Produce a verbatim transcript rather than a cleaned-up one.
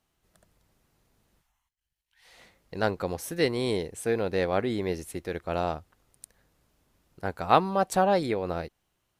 なんかもうすでにそういうので悪いイメージついてるから、なんかあんまチャラいような